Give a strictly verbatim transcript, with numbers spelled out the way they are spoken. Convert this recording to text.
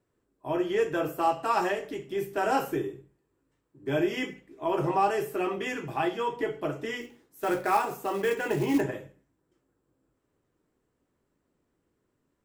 और ये दर्शाता है कि किस तरह से गरीब और हमारे श्रमवीर भाइयों के प्रति सरकार संवेदनहीन है।